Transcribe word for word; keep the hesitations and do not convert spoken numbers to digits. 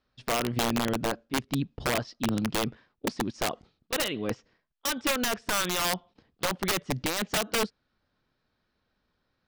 Spot reviewing there with that fifty plus Elam game. We'll see what's up. But anyways, until next time, y'all, don't forget to dance out those